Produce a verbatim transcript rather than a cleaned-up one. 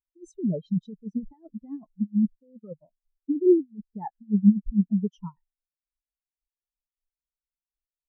This relationship is without doubt the more favorable, even with respect to the viewpoint of the child.